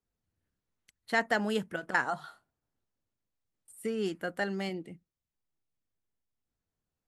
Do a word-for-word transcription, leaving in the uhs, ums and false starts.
Ya está muy explotado. Sí, totalmente.